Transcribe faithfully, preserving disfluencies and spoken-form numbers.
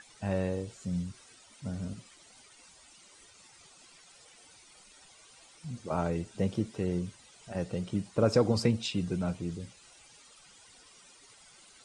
É, sim. Aham. Vai, tem que ter. É, tem que trazer algum sentido na vida.